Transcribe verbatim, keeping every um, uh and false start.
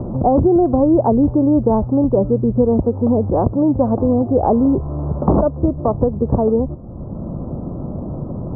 ऐसे में भाई अली के लिए जैस्मिन कैसे पीछे रह सकती हैं। जैस्मिन चाहती हैं कि अली सबसे परफेक्ट दिखाई दें।